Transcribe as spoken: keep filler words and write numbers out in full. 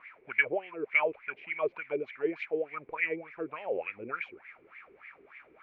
The Joiner felt that she must have been as graceful when playing with her doll in the nursery.